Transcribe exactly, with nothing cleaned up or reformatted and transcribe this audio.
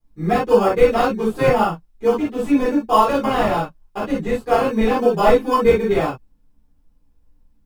ਮੈਂ ਤੁਹਾਡੇ ਨਾਲ ਗੁੱਸੇ ਹਾਂ ਕਿਉਂਕਿ ਤੁਸੀਂ ਮੈਨੂੰ ਪਾਗਲ ਬਣਾਇਆ ਅਤੇ ਜਿਸ ਕਾਰਨ ਮੇਰਾ ਮੋਬਾਈਲ ਫੋਨ ਡਿੱਗ ਗਿਆ।